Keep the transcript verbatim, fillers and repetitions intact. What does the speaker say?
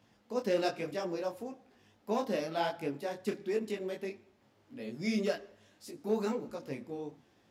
có thể là kiểm tra mười lăm phút, có thể là kiểm tra trực tuyến trên máy tính để ghi nhận sự cố gắng của các thầy cô